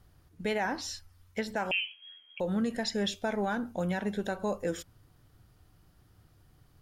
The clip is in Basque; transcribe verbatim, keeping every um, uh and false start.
Beraz, ez dago komunikazio esparruan oinarritutako euskara.